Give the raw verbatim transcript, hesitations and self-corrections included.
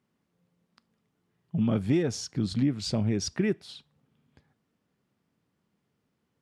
uma vez que os livros são reescritos,